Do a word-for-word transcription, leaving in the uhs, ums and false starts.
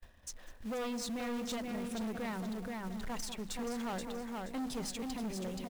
Raised Mary gently from the ground, pressed her to her heart, and kissed her tenderly.